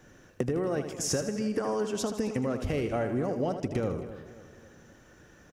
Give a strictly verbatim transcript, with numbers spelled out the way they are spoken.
They were like seventy dollars or something, and we're like, hey, all right, we don't want the goat.